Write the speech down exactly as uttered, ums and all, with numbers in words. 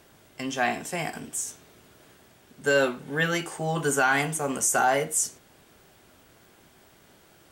and giant fans. The really cool designs on the sides